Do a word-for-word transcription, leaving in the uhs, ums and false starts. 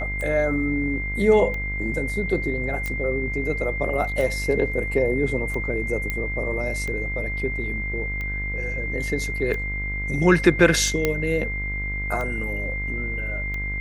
ehm, io innanzitutto ti ringrazio per aver utilizzato la parola essere, perché io sono focalizzato sulla parola essere da parecchio tempo, eh, nel senso che molte persone hanno un